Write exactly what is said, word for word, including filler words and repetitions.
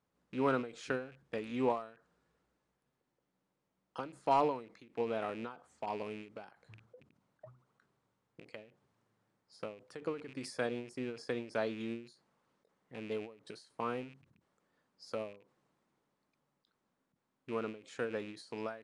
You want to make sure that you are unfollowing people that are not following you back. Okay? So take a look at these settings. These are the settings I use, and they work just fine. So you want to make sure that you select